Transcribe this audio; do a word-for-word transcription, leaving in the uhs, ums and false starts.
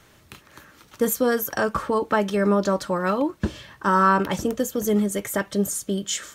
This was a quote by Guillermo del Toro. Um, I think this was in his acceptance speech